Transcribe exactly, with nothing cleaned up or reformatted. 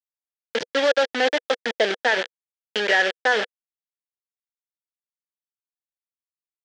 Estuvo dos meses hospitalizado, en grave estado.